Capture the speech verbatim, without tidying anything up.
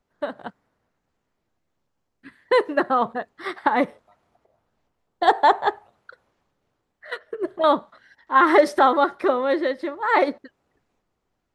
Não, ai, não. Arrastar uma cama já é demais.